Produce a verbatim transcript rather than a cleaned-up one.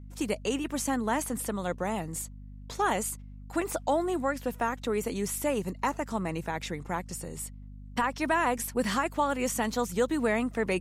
fifty to eighty percent less than similar brands. Plus, Quince only works with factories that use safe and ethical manufacturing practices. Pack your bags with high-quality essentials you'll be wearing for vacation.